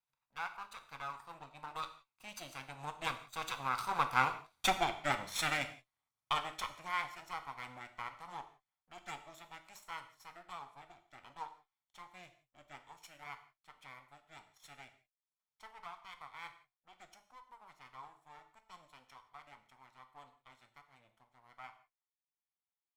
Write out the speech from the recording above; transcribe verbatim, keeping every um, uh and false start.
đã có trận khởi đầu không được như mong đợi khi chỉ giành được một điểm sau trận hòa không bàn thắng trước đội tuyển Syria. Ở lượt trận thứ hai diễn ra vào ngày mười tám tháng một, đội tuyển Uzbekistan sẽ đối đầu với đội tuyển Ấn Độ, trong khi đội tuyển Australia chạm trán với tuyển Syria. Trong khi đó tại bảng A, đội tuyển Trung Quốc bước vào giải đấu với quyết tâm giành trọn ba điểm trong ngày ra quân Asian Cup hai không hai ba.